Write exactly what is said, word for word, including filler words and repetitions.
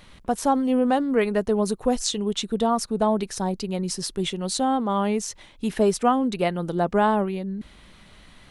but suddenly remembering that there was a question which he could ask without exciting any suspicion or surmise, he faced round again on the librarian.